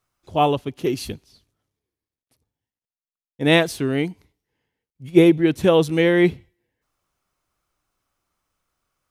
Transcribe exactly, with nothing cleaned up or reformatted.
qualifications. In answering, Gabriel tells Mary,